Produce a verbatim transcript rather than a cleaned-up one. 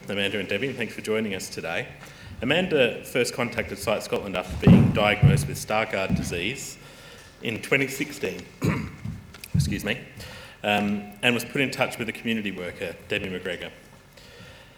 Amanda and Debbie, and thanks for joining us today. Amanda first contacted Sight Scotland after being diagnosed with Stargardt disease in twenty sixteen, excuse me, um, and was put in touch with a community worker, Debbie McGregor.